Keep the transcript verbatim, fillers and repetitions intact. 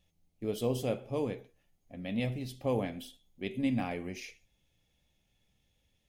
He was also a poet, and many of his poems written in Irish.